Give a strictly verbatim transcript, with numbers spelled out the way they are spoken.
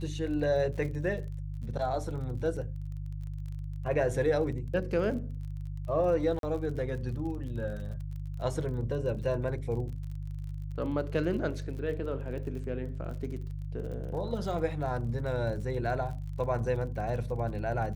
شفتش التجديدات بتاع قصر المنتزه؟ حاجة أثرية أوي دي. جت كمان. اه يا نهار أبيض، ده جددوه ال- قصر المنتزه بتاع الملك فاروق. طب ما اتكلمنا عن اسكندريه كده والحاجات اللي فيها، اللي ينفع تيجي ت... والله يا صاحبي احنا عندنا زي القلعة طبعا، زي ما انت عارف طبعا القلعة